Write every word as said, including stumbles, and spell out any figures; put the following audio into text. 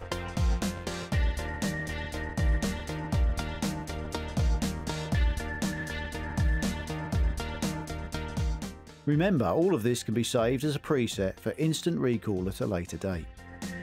Remember, all of this can be saved as a preset for instant recall at a later date.